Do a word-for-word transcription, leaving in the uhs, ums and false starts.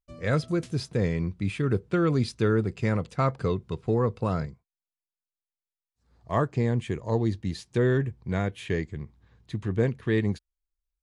As with the stain, be sure to thoroughly stir the can of top coat before applying. Our can should always be stirred, not shaken, to prevent creating